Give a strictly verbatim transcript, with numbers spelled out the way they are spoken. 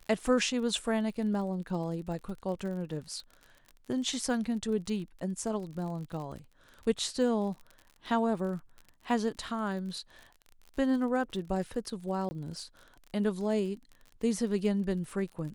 At first she was frantic and melancholy by quick alternatives. Then she sunk into a deep and settled melancholy, which still, however, has at times been interrupted by fits of wildness, and of late these have again been frequent.